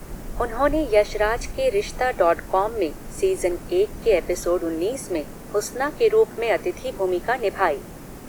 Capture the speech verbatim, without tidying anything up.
उन्होंने यशराज के रिश्ता डॉट कॉम में सीजन एक के एपिसोड उन्नीस में हुस्ना के रूप में अतिथि भूमिका निभाई।